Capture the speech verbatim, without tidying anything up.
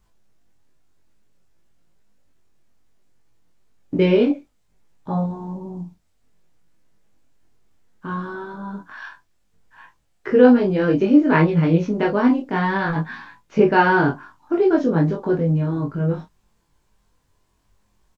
네. 어, 아, 그러면요. 이제 헬스 많이 다니신다고 하니까 제가 허리가 좀 안 좋거든요. 그러면